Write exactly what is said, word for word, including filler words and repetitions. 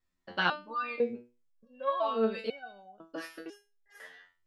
That boy, no, ew.